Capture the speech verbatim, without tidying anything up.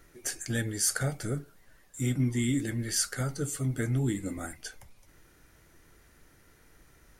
Mit Lemniskate eben die Lemniskate von Bernoulli gemeint.